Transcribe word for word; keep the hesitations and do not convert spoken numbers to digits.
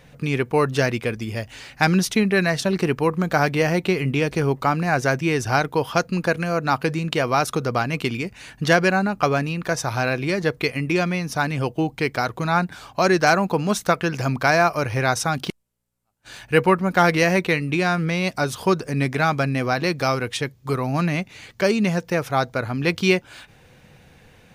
अपनी रिपोर्ट जारी कर दी है। एमनेस्टी इंटरनेशनल की रिपोर्ट में कहा गया है कि इंडिया के हुक्काम ने आज़ादी इजहार को ख़त्म करने और नाक़िदीन की आवाज़ को दबाने के लिए जाबिराना क़वानीन का सहारा लिया, जबकि इंडिया में इंसानी हुकूक़ के कारकुनान और इदारों को मुस्तकिल धमकाया और हिरासा किया। रिपोर्ट में कहा गया है कि इंडिया में अज खुद निगरां बनने वाले गांव रक्षक गिरोहों ने कई निहत्ते अफराद पर हमले किए।